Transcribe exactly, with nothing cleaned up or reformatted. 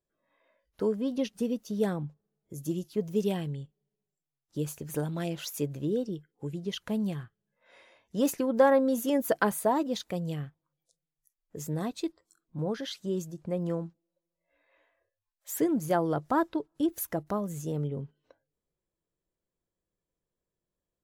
то увидишь девять ям с девятью дверями. Если взломаешь все двери, увидишь коня. Если ударом мизинца осадишь коня, значит, можешь ездить на нем. Сын взял лопату и вскопал землю.